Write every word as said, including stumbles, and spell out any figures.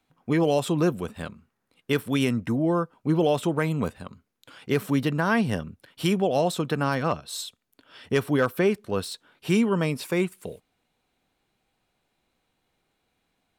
we will also live with him. If we endure, we will also reign with him. If we deny him, he will also deny us. If we are faithless, he remains faithful,